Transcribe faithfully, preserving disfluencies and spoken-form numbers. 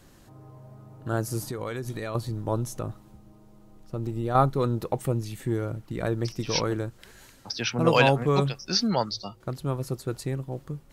Na, es ist die Eule, sieht eher aus wie ein Monster. Das haben die gejagt und opfern sie für die allmächtige Eule. Hast du dir schon mal eine Eule angeguckt? Das ist ein Monster. Kannst du mir was dazu erzählen, Raupe?